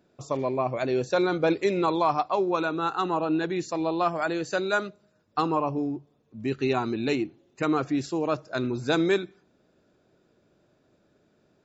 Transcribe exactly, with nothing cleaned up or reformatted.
صلى الله عليه وسلم، بل إن الله أول ما أمر النبي صلى الله عليه وسلم أمره بقيام الليل كما في سورة المزمل.